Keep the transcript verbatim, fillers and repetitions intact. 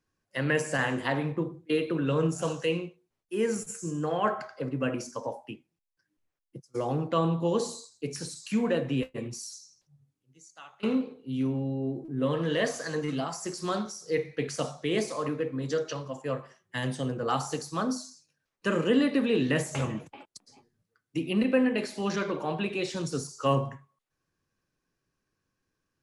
M S and having to pay to learn something is not everybody's cup of tea. It's a long-term course. It's skewed at the ends. In the starting, you learn less, and in the last six months, it picks up pace, or you get major chunk of your hands-on in the last six months. They're relatively less numbers. The independent exposure to complications is curbed.